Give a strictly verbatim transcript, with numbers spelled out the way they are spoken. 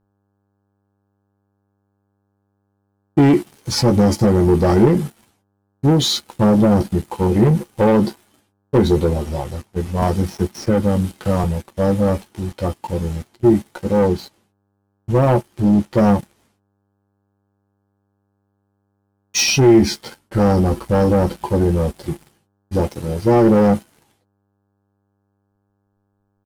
I sad nastavljamo dalje. Plus kvadratni korijen od proizvodova dva, dakle dvadeset sedam k na kvadrat puta korijen tri kroz dva puta šest k na kvadrat korijen tri. Zatvorena zagrada.